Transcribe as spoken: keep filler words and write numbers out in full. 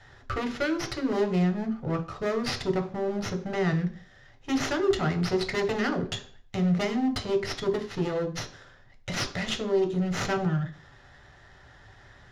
prefers to live in or close to the homes of men, he sometimes is driven out, and then takes to the fields, especially in summer.